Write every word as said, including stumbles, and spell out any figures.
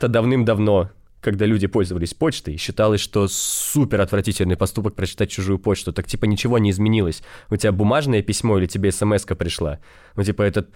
когда-то давным-давно, когда люди пользовались почтой, считалось, что супер отвратительный поступок прочитать чужую почту. Так типа ничего не изменилось. У тебя бумажное письмо или тебе смс-ка пришла? Ну типа это